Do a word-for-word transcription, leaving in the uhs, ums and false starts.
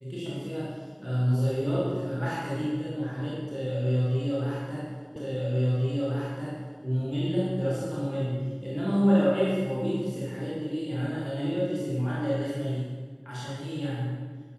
application فيها آآ نظريات بتبقى بحتة جدًا وحاجات آه، رياضية بحتة آه، رياضية بحتة ومملة، دراستها مملة، إنما هو لو عرف هو بيدرس الحاجات دي ليه، يعني أنا أنا ليه بادرس المعادلة الرخمة دي، عشان إيه يعني؟